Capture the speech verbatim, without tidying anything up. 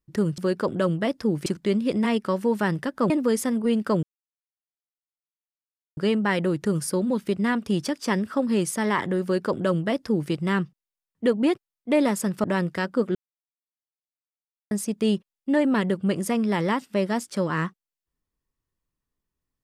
thưởng với cộng đồng bet thủ trực tuyến hiện nay có vô vàn các cổng nhân với Sunwin cổng game bài đổi thưởng số một Việt Nam thì chắc chắn không hề xa lạ đối với cộng đồng bet thủ Việt Nam. Được biết, đây là sản phẩm đoàn cá cược Sun City, nơi mà được mệnh danh là Las Vegas châu Á.